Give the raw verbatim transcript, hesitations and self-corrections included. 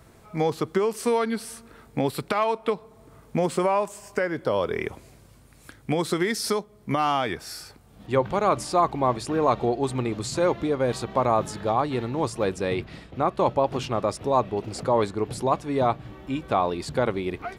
mūsu pilsoņus, mūsu tautu, mūsu valsts teritoriju, mūsu visu mājas. Jau parādas sākumā vislielāko uzmanību sev pievērsa parādas gājiena noslēdzēji, NATO paplašinātās klātbūtnes kaujas grupas Latvijā, Itālijas karavīri.